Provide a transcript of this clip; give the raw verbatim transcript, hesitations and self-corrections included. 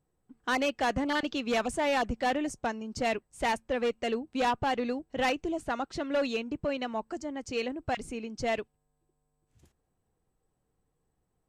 అనే కథనానికి వ్యవసాయ అధికారులు స్పందించారు. శాస్త్రవేత్తలు, వ్యాపారులు రైతుల సమక్షంలో ఎండిపోయిన మొక్కజొన్న చేలను పరిశీలించారు.